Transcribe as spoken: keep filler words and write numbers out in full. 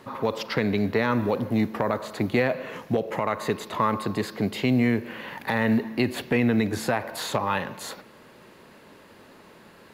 What's trending down, what new products to get, what products it's time to discontinue, and it's been an exact science.